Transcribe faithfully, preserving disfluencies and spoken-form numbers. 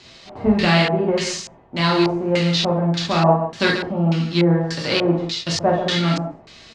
two, diabetes. Now we see it in children twelve, thirteen years of age, especially among